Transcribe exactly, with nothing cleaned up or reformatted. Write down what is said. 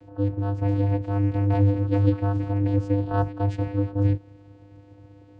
इतना चाहिए काम करना, यही काम करने से आपका शुरू हो।